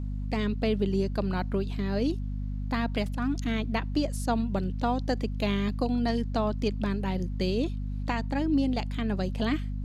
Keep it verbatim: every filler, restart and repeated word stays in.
តាមពេលវេលាកំណត់រួចហើយតើព្រះសង្ឃអាចដាក់ពាក្យសុំបន្តទិដ្ឋាការគង់នៅតទៀតបានដែរឬទេតើត្រូវមានលក្ខខណ្ឌអ្វីខ្លះ